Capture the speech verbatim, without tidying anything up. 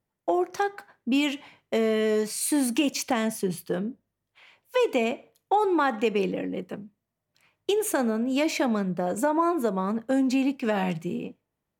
ortak bir e, süzgeçten süzdüm ve de on madde belirledim. İnsanın yaşamında zaman zaman öncelik verdiği,